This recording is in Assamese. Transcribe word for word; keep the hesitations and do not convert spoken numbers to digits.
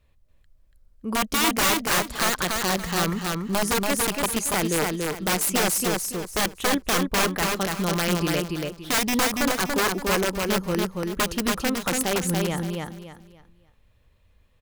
গোটেই গাত আঠা আঠা ঘাম নিজকে চিকটি চালো বাচি আছো পেট্ৰল পাম্পৰ কাষত নমাই দিলে সেইদিনাখন আকৌ উপলব্ধি হল পৃথিৱীখন সঁচাই ধুনীয়া।